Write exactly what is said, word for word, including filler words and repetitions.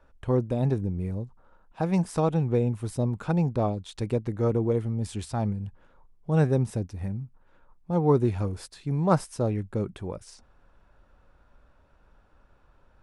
toward the end of the meal, having sought in vain for some cunning dodge to get the goat away from Mister Simon, one of them said to him, "My worthy host, you must sell your goat to us."